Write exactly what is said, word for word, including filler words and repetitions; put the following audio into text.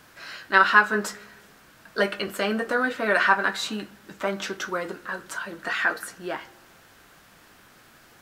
Now I haven't, like in saying that they're my favourite, I haven't actually ventured to wear them outside of the house yet.